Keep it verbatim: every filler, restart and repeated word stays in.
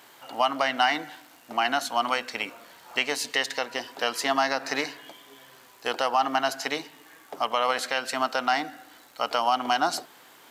one by nine minus one by three, देखिए इसे test करके, तो एलसीएम आएगा थ्री, तो होता है वन माइनस थ्री और बराबर इसका एलसीएम आता है नाइन, तो आता है वन माइनस